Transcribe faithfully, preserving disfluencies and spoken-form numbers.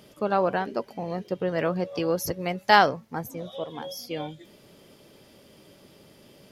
colaborando con nuestro primer objetivo segmentado, más información.